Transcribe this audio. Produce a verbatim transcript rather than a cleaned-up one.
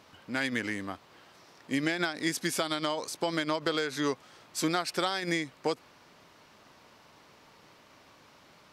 najmilijima. Imena ispisana na spomen obeležju su naš trajni